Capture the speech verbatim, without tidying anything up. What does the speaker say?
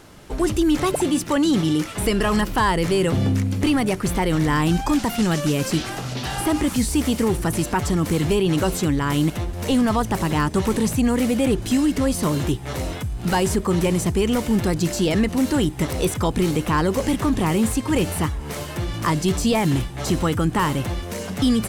Ultimi pezzi disponibili. Sembra un affare, vero? Prima di acquistare online, conta fino a dieci. Sempre più siti truffa si spacciano per veri negozi online e una volta pagato potresti non rivedere più i tuoi soldi. Vai su convienesaperlo punto a g c m punto i t e scopri il decalogo per comprare in sicurezza. A G C M ci puoi contare. Inizia